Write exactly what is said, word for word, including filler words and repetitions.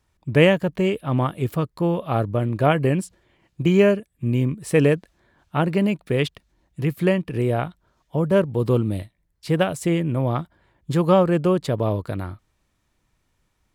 ᱫᱟᱭᱟ ᱠᱟᱛᱮ ᱟᱢᱟᱜ ᱤᱯᱷᱯᱷᱠᱳ ᱟᱨᱵᱟᱱ ᱜᱟᱨᱰᱮᱱᱥ ᱰᱤᱟᱨ ᱱᱤᱢ ᱥᱮᱞᱮᱫ ᱚᱨᱜᱮᱱᱤᱠ ᱯᱮᱥᱴ ᱨᱤᱯᱤᱞᱮᱱᱴ ᱨᱮᱭᱟᱜ ᱚᱨᱰᱟᱨ ᱵᱚᱫᱚᱞ ᱢᱮ ᱪᱮᱫᱟᱜ ᱥᱮ ᱱᱚᱣᱟ ᱡᱚᱜᱟᱣ ᱨᱮ ᱫᱚ ᱪᱟᱵᱟᱣᱟᱠᱟᱱᱟ ᱾